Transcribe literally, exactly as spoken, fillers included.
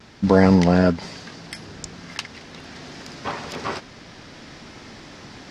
Brown lab.